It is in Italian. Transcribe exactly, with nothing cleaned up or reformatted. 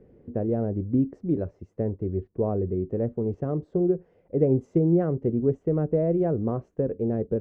italiana di Bixby, l'assistente virtuale dei telefoni Samsung, ed è insegnante di queste materie al Master in Hyper